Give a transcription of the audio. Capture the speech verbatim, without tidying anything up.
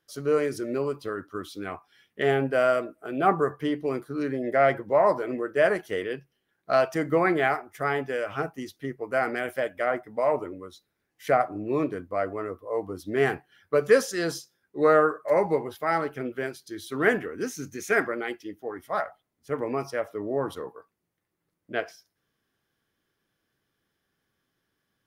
civilians and military personnel. And uh, a number of people, including Guy Gabaldon, were dedicated uh, to going out and trying to hunt these people down. Matter of fact, Guy Gabaldon was shot and wounded by one of Oba's men. But this is where Oba was finally convinced to surrender. This is December nineteen forty-five, several months after the war's over. Next.